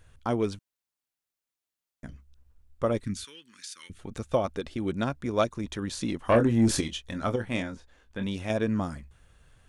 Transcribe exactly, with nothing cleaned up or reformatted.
I was but I consoled myself with the thought that he would not be likely to receive harder usage in other hands than he had in mine.